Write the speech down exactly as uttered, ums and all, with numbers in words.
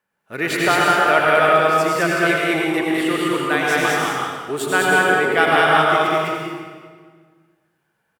रिश्ता डट कम सिजन एक एपिसोड उन्नाइस में हुस्नाको भूमिकामा